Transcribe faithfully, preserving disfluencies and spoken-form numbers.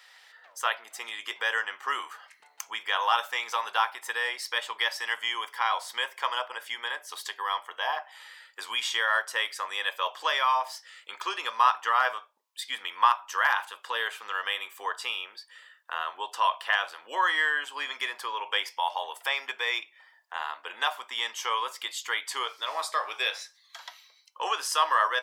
so I can continue to get better and improve. We've got a lot of things on the docket today. Special guest interview with Kyle Smith coming up in a few minutes, so stick around for that as we share our takes on the N F L playoffs, including a mock drive, excuse me, mock draft of players from the remaining four teams. Um, we'll talk Cavs and Warriors. We'll even get into a little baseball Hall of Fame debate. Um, but enough with the intro. Let's get straight to it. And I want to start with this. Over the summer, I read